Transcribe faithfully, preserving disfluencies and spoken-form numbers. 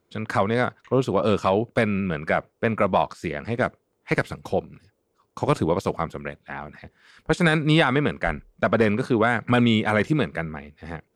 จนเขาเนี่ยก็รู้สึกว่าเออเขาเป็นเหมือนกับเป็นกระบอกเสียงให้กับให้กับสังคมเขาก็ถือว่าประสบความสำเร็จแล้วนะฮะเพราะฉะนั้นนิยามไม่เหมือนกันแต่ประเด็นก็คือว่ามันมีอะไรที่เหมือนกันไหมนะฮะ